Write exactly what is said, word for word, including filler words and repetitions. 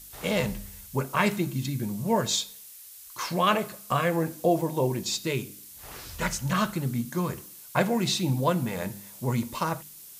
And what I think is even worse, chronic iron overloaded state. That's not going to be good. I've already seen one man where he popped